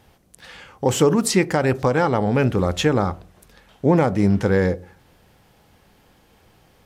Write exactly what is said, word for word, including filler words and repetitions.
O soluție care părea la momentul acela una dintre